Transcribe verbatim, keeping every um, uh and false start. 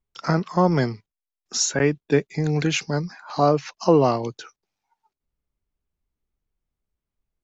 "An omen," said the Englishman half aloud.